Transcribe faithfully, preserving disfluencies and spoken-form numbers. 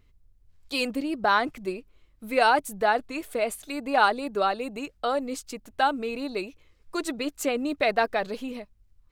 ਕੇਂਦਰੀ ਬੈਂਕ ਦੇ ਵਿਆਜ ਦਰ ਦੇ ਫੈਸਲੇ ਦੇ ਆਲੇ ਦੁਆਲੇ ਦੀ ਅਨਿਸ਼ਚਿਤਤਾ ਮੇਰੇ ਲਈ ਕੁੱਝ ਬੇਚੈਨੀ ਪੈਦਾ ਕਰ ਰਹੀ ਹੈ।